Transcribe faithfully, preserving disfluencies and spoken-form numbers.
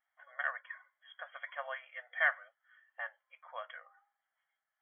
America, specifically in Peru and Ecuador.